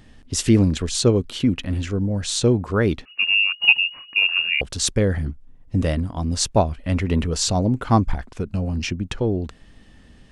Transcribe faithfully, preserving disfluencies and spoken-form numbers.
His feelings were so acute and his remorse so great to spare him, and then, on the spot, entered into a solemn compact that no one should be told.